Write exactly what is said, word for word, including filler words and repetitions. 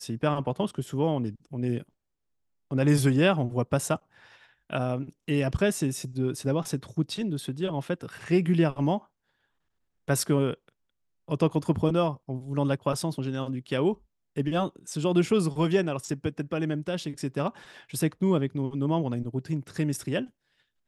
C'est hyper important parce que souvent, on est, on est, on a les œillères, on voit pas ça. Euh, et après, c'est c'est de- c'est d'avoir cette routine, de se dire, en fait, régulièrement, parce que en tant qu'entrepreneur, en voulant de la croissance, en générant du chaos, eh bien, ce genre de choses reviennent. Alors, c'est peut-être pas les mêmes tâches, et cetera. Je sais que nous, avec nos, nos membres, on a une routine trimestrielle.